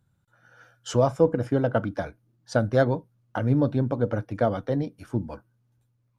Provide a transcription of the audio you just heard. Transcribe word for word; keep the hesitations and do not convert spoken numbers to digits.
Suazo creció en la capital, Santiago, al mismo tiempo que practicaba tenis y fútbol.